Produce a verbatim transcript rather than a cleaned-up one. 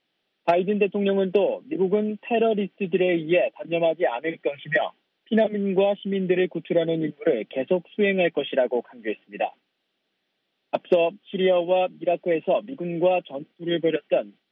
바이든 대통령은 또 미국은 테러리스트들에 의해 단념하지 않을 것이며 피난민과 시민들을 구출하는 임무를 계속 수행할 것이라고 강조했습니다. 앞서 시리아와 이라크에서 미군과 전투를 벌였던